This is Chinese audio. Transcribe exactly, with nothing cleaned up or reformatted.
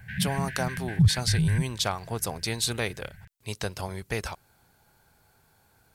重要干部像是营运长或总监之类的，你等同于被讨。